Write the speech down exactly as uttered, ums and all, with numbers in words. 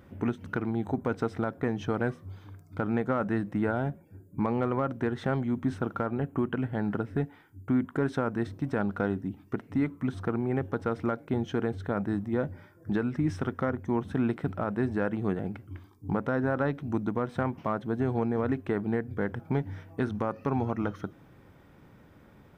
पुलिसकर्मी को पचास लाख का इंश्योरेंस करने का आदेश दिया है। मंगलवार देर शाम यूपी सरकार ने ट्विटर हैंडल से ट्वीट कर इस आदेश की जानकारी दी। प्रत्येक पुलिसकर्मी ने पचास लाख के इंश्योरेंस का आदेश दिया। जल्द ही सरकार की ओर से लिखित आदेश जारी हो जाएंगे। बताया जा रहा है कि बुधवार शाम पाँच बजे होने वाली कैबिनेट बैठक में इस बात पर मुहर लग सकती है।